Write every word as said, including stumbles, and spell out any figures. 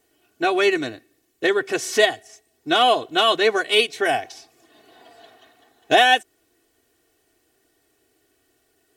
No, wait a minute. They were cassettes. No, no, they were eight tracks. That's